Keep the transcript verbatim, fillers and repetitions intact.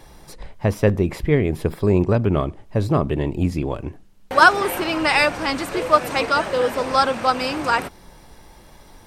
has said the experience of fleeing Lebanon has not been an easy one. While we were sitting in the airplane just before takeoff, there was a lot of bombing. Like